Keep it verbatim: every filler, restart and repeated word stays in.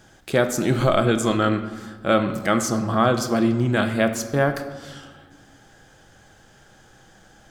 Kerzen überall, sondern ähm, ganz normal. Das war die Nina Herzberg.